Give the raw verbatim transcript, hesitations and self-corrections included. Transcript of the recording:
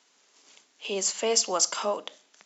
His face was cold.